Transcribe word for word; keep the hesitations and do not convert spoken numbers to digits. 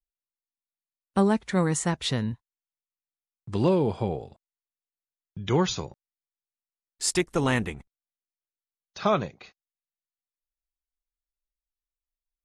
Electroreception. Blowhole. Dorsal. Stick the landing. Tonic.